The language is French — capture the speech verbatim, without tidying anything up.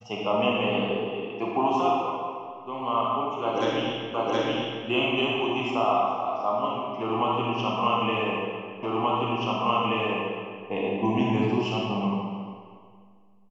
c'est quand même euh, c'est colossal. Donc, euh, comme tu l'as très bien, tu as très bien. D'un côté, ça, ça, ça montre clairement que le champion anglais, clairement que le champion anglais euh, domine les autres championnats.